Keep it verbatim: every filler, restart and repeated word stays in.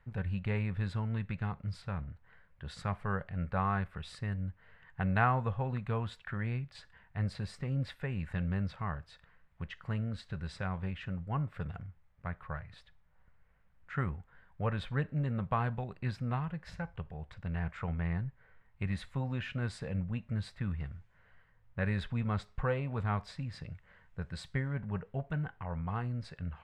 that he gave his only begotten Son to suffer and die for sin, and now the Holy Ghost creates and sustains faith in men's hearts, which clings to the salvation won for them by Christ. True, what is written in the Bible is not acceptable to the natural man. It is foolishness and weakness to him. That is, we must pray without ceasing, that the Spirit would open our minds and